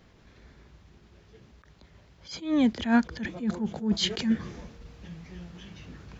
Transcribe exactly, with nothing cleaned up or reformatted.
синий трактор и кукутики